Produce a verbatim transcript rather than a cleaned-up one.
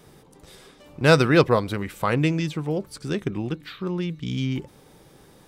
Now the real problem is going to be finding these revolts, because they could literally be